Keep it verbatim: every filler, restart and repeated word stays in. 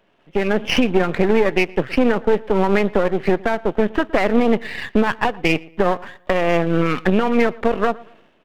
genocidio, anche lui ha detto, fino a questo momento ha rifiutato questo termine, ma ha detto ehm, non mi opporrò